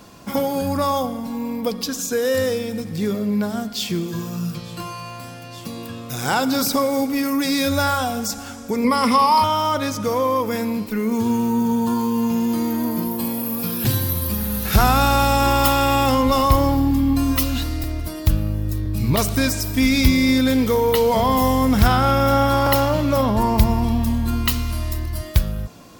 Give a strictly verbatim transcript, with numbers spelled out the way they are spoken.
Hold on, but you say that you're not sure. I just hope you realize what my heart is going through. How long must this feeling go on? How long